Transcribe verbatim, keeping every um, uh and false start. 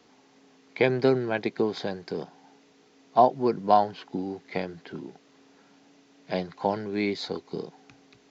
Camden Medical Centre Outward Bound School Camp two and Conway Circle